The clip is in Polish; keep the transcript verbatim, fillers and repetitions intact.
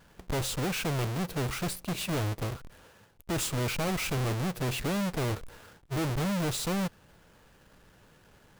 posłyszę modlitwę wszystkich świętych. Usłyszawszy modlitwę świętych, wybują są